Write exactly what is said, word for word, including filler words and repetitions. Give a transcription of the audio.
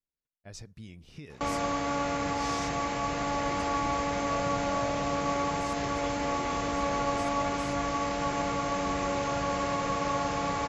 as being his.